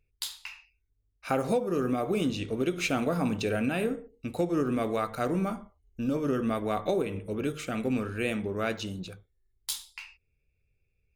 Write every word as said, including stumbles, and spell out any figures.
Hariho obururuma bwingi oburikushangwa aha mugyera Nile nk'obururuma bwa Karuma n'obururuma bwa Owen oburikushangwa omu rurembo rwa Jinja.